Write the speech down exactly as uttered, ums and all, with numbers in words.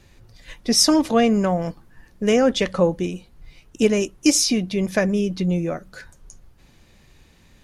De son vrai nom, Leo Jacoby, il est issu d'une famille de New York.